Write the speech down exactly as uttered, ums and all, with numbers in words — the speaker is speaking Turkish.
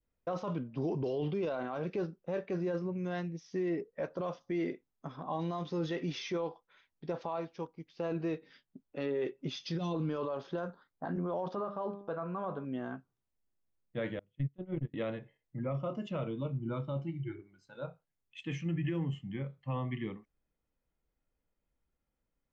Yasa bir do- doldu yani. Herkes herkes yazılım mühendisi, etraf bir anlamsızca iş yok. Bir de faiz çok yükseldi. E, işçi de almıyorlar falan. Yani bir ortada kaldık, ben anlamadım ya. Ya gerçekten öyle. Yani mülakata çağırıyorlar. Mülakata gidiyorum mesela. İşte şunu biliyor musun diyor. Tamam biliyorum.